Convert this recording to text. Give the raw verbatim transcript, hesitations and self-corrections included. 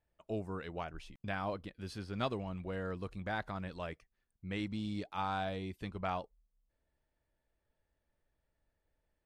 over a wide receiver. Now, again, this is another one where looking back on it, like maybe I think about